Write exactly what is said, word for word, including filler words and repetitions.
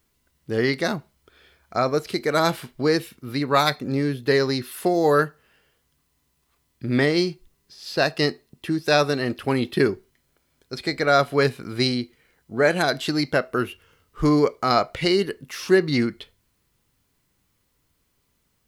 there you go. Uh, let's kick it off with the Rock News Daily for May second, two thousand twenty-two. Let's kick it off with the Red Hot Chili Peppers, who uh, paid tribute